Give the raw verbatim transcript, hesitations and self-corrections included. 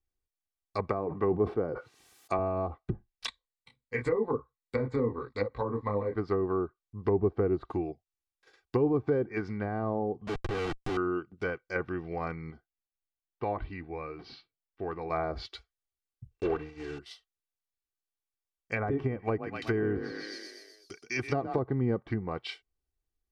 about Boba Fett. Uh, it's over. That's over. That part of my life is over. Boba Fett is cool. Boba Fett is now the character that everyone thought he was for the last forty years. And I can't, like, like there's... It's not fucking me up too much.